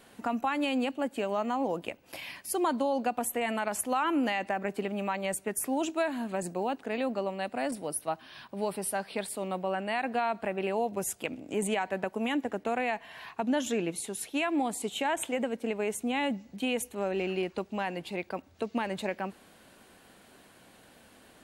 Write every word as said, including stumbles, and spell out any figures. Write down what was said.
Компания не платила налоги. Сумма долга постоянно росла. На это обратили внимание спецслужбы. В эс бэ у открыли уголовное производство. В офисах Херсонобленерго провели обыски. Изъяты документы, которые обнажили всю схему. Сейчас следователи выясняют, действовали ли топ-менеджеры, топ-менеджеры компании.